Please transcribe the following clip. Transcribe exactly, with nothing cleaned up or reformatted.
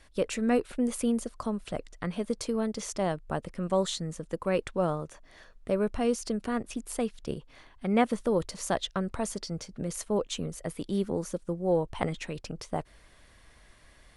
yet remote from the scenes of conflict and hitherto undisturbed by the convulsions of the great world, they reposed in fancied safety, and never thought of such unprecedented misfortunes as the evils of the war penetrating to their